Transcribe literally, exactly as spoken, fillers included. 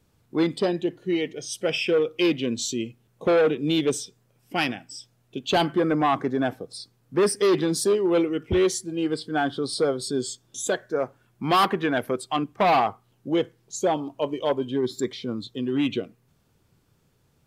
we intend to create a special agency called Nevis Finance to champion the marketing efforts. This agency will replace the Nevis Financial Services sector marketing efforts on par with some of the other jurisdictions in the region.